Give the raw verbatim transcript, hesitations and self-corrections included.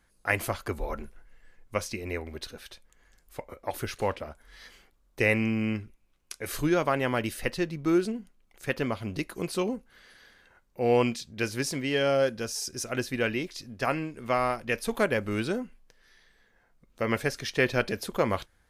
einfach geworden, was die Ernährung betrifft. Auch für Sportler. Denn früher waren ja mal die Fette die Bösen. Fette machen dick und so. Und das wissen wir, das ist alles widerlegt. Dann war der Zucker der Böse, weil man festgestellt hat, der Zucker macht